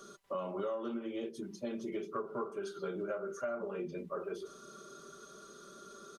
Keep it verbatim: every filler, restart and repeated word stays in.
Um, we are limiting it to ten tickets per purchase because I do have a travel agent participate.